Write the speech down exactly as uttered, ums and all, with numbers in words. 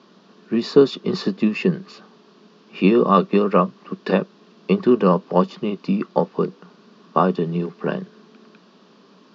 Research institutions here are geared up to tap into the opportunity offered by the new plan.